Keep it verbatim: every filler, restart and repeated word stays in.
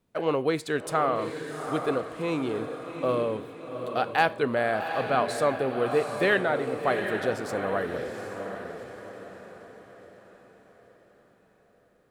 I don't want to waste their time with an opinion of an aftermath about something where they, they're not even fighting for justice in the right way.